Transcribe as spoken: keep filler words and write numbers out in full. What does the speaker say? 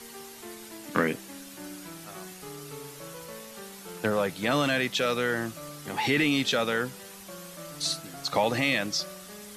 Right. Um, they're like yelling at each other, you know, hitting each other. It's, it's called hands.